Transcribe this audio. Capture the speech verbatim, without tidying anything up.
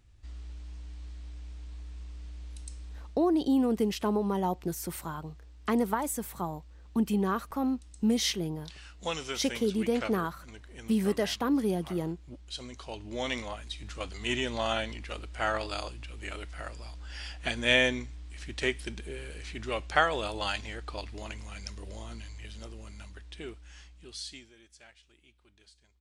Ohne ihn und den Stamm um Erlaubnis zu fragen. Eine weiße Frau. Und die Nachkommen Mischlinge. Szekely denkt nach. Wie wird der Stamm reagieren? And then if you take the uh, if you draw a parallel line here called warning line number one, and here's another one number two, you'll see that it's actually equidistant.